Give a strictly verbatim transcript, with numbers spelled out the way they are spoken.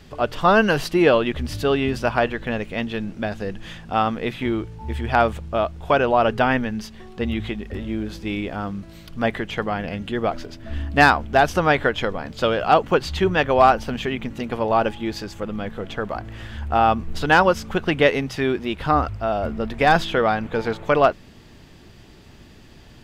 a ton of steel, you can still use the hydrokinetic engine method. Um, if you if you have uh, quite a lot of diamonds, then you could use the um, microturbine and gearboxes. Now, that's the microturbine. So it outputs two megawatts. I'm sure you can think of a lot of uses for the microturbine. Um, so now let's quickly get into the con uh, the gas turbine, because there's quite a lot